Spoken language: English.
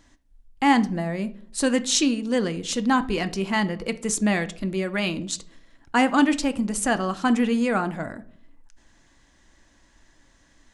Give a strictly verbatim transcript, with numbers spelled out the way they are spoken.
And, Mary, so that she, Lily, should not be empty-handed if this marriage can be arranged, I have undertaken to settle a hundred a year on her.